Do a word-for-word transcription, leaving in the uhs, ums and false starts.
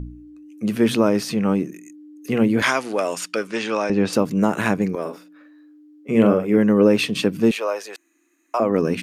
you visualize, you know, you, you know, you have wealth, but visualize yourself not having wealth. You know, you're in a relationship, visualize yourself a relationship.